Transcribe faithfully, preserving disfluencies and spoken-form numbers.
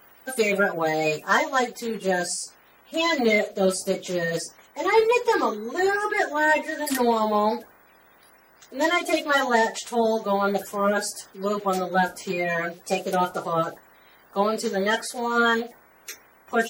favorite way. I like to just hand knit those stitches, and I knit them a little bit larger than normal. And then I take my latch tool, go on the first loop on the left here, take it off the hook, go into the next one, push